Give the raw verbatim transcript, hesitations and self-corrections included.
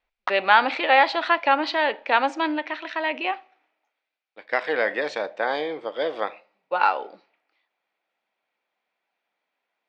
ומה המחיר היה שלך? כמה, ש... כמה זמן לקח לך להגיע? לקח לי להגיע שעתיים ורבע. וואו.